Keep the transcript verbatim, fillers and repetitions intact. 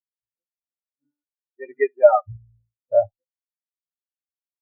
Did a good job. Yeah.